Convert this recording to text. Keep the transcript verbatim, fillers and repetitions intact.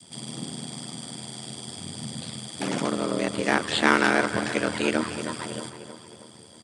Gordo, lo voy a tirar. Se van a ver por qué lo tiro.